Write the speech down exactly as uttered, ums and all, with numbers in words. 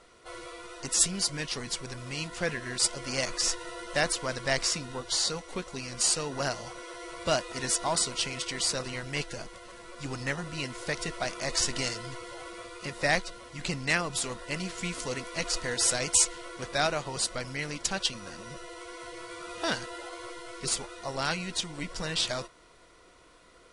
It seems Metroids were the main predators of the X. That's why the vaccine works so quickly and so well. But it has also changed your cellular makeup. You will never be infected by X again. In fact, you can now absorb any free-floating X parasites without a host by merely touching them. Huh. This will allow you to replenish health